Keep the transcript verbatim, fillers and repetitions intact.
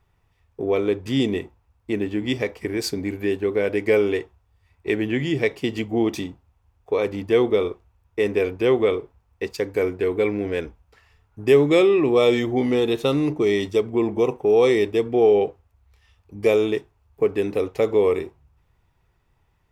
walla diine ina jogi hakke resondirde e jogade galle eɓe jogi hakkeji gooti ko adi dewgal e nder dewgal e caggal dewgal mumen. Dewgal wawi humede tan ko e jabgol gorko e debbo galle ko dental tagore